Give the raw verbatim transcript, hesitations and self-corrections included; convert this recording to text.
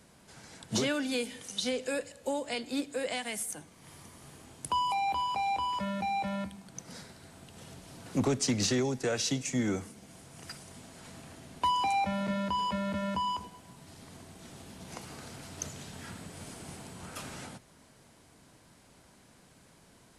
Géoliers, G E O L I E R S. Gothique, G O T H I Q E.